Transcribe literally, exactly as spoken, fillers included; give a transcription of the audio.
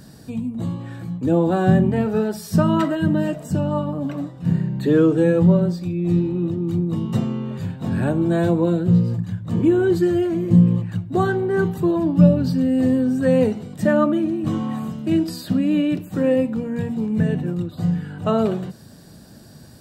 No, I never saw them at all till there was you, and there was music, wonderful roses, they tell me, in sweet fragrant meadows of